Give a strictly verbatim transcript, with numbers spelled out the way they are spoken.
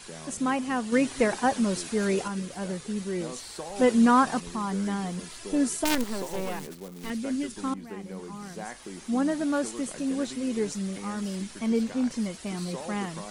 This might have wreaked their utmost fury on the other Hebrews, but not upon Nun, whose son Hosea had been his comrade in arms, one of the most distinguished leaders in the army, and an intimate family friend.